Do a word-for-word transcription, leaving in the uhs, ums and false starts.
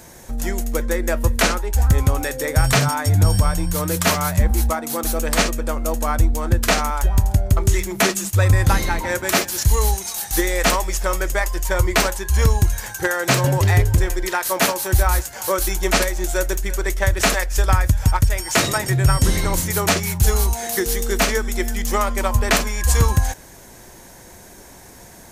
youth, but they never found it. And on that day I die, ain't nobody gonna cry. Everybody wanna go to heaven, but don't nobody wanna die. I'm getting bitches played it like I am Ebenezer Scrooge. Dead homies coming back to tell me what to do. Paranormal activity like on Poltergeist, or the invasions of the people that came to snatch your life. I can't explain it and I really don't see no need to, cause you could feel me if you drunk it off that weed too.